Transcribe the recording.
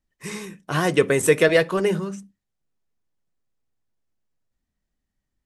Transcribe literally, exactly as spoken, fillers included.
Ah, yo pensé que había conejos.